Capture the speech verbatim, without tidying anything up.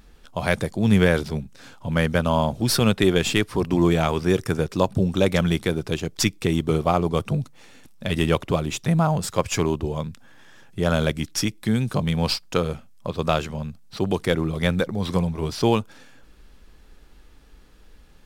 A Hetek Univerzum, amelyben a huszonöt éves évfordulójához érkezett lapunk legemlékezetesebb cikkeiből válogatunk egy-egy aktuális témához kapcsolódóan. Jelenlegi cikkünk, ami most az adásban szóba kerül, a gendermozgalomról szól.